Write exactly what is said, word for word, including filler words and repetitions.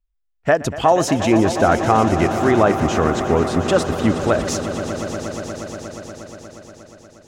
Head to Policy Genius dot com to get free life insurance quotes in just a few clicks.